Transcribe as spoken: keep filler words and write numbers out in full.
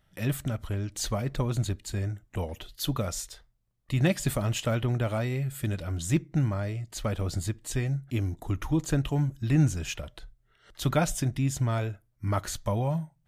elften April zweitausendsiebzehn dort zu Gast. Die nächste Veranstaltung der Reihe findet am siebten Mai zweitausendsiebzehn im Kulturzentrum Linse statt. Zu Gast sind diesmal Max Bauer